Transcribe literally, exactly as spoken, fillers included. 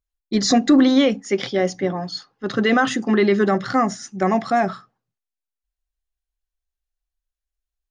Ils sont oubliés, s'écria Espérance. Votre démarche eût comblé les vœux d'un prince, d'un empereur.